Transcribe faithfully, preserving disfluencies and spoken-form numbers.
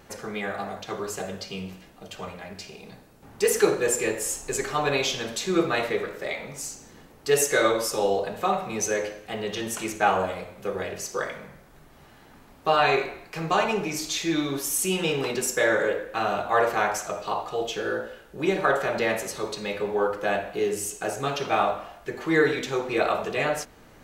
Premiere on October seventeenth of twenty nineteen. Disco Biscuits is a combination of two of my favorite things: disco, soul, and funk music, and Nijinsky's ballet, The Rite of Spring. By combining these two seemingly disparate uh, artifacts of pop culture, we at Hard Femme Dances hope to make a work that is as much about the queer utopia of the dance